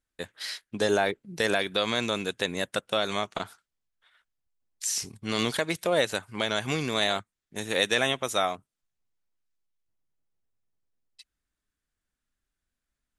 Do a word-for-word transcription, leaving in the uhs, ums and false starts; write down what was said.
del, a- del abdomen donde tenía tatuado el mapa. Sí. No, nunca he visto esa. Bueno, es muy nueva. Es, es del año pasado.